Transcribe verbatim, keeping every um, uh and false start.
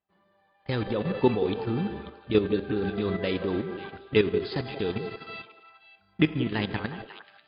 Theo giống của mỗi thứ đều được đường nhuần đầy đủ, đều được sanh trưởng. Đức Như Lai nói,